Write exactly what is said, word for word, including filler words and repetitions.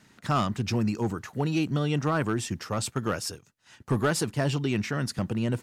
com to join the over twenty-eight million drivers who trust Progressive. Progressive Casualty Insurance Company and